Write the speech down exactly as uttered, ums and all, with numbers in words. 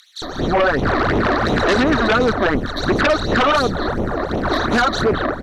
Right. And here's another thing. Because Cubs have to